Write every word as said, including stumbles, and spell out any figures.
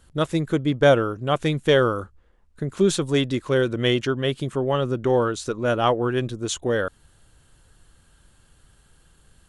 Nothing could be better, nothing fairer, conclusively declared the Major, making for one of the doors that led outward into the square.